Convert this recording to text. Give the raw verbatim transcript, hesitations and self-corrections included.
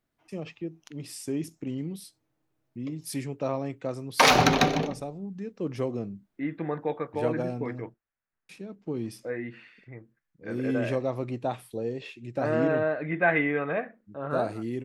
Sim, acho que uns seis primos e se juntava lá em casa no sábado e passava o dia todo jogando. E tomando Coca-Cola e biscoito. Jogando... pois. Aí. Era... E jogava Guitar Flash, Guitar Hero. Uh, Guitar Hero, né? Guitar uhum. Hero.